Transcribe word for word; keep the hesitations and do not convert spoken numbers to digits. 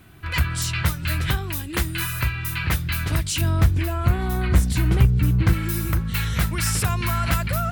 Your plans to make me bleed with some other girl.